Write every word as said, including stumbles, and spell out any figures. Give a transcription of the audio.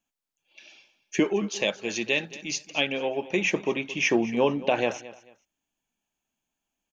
Für uns, Herr Präsident, ist eine europäische politische Union daher